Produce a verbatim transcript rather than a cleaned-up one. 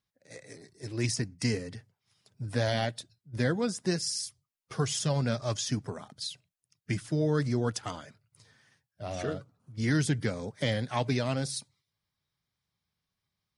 at least it did, that there was this persona of super ops before your time, uh, sure. years ago. And I'll be honest,